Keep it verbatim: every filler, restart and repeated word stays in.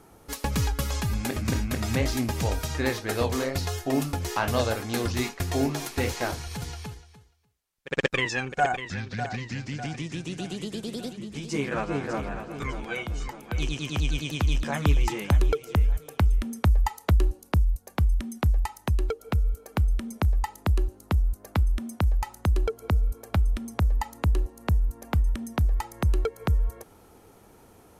Més info, w w w punt another music punt t k. Presenta D J Radar i Kanye D J.